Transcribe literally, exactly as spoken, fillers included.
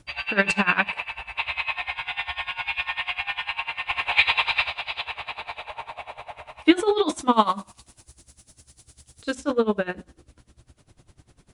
for attack. Feels a little small. Just a little bit.